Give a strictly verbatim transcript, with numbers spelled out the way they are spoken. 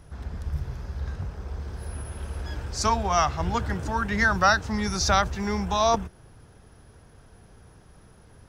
So uh, I'm looking forward to hearing back from you this afternoon, Bob.